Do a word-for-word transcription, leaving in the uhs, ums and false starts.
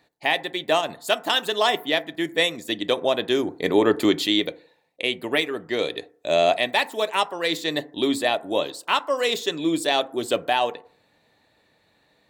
had to be done. Sometimes in life, you have to do things that you don't want to do in order to achieve a greater good. Uh, and that's what Operation Lose Out was. Operation Lose Out was about